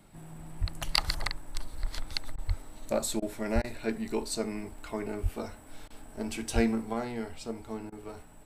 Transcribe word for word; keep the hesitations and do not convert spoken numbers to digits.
that's all for now. Hope you got some kind of uh, entertainment value or some kind of uh,